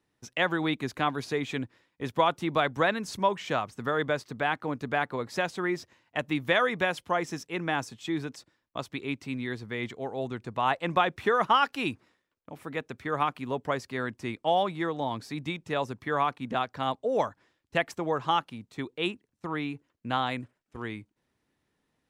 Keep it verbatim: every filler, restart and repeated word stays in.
Every week, his conversation is brought to you by Brennan Smoke Shops, the very best tobacco and tobacco accessories at the very best prices in Massachusetts. Must be eighteen years of age or older to buy. And by Pure Hockey. Don't forget the Pure Hockey low price guarantee all year long. See details at pure hockey dot com or text the word hockey to eight three nine three.